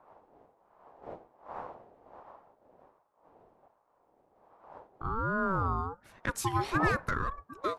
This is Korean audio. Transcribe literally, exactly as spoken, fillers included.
아, 지금 해냈다.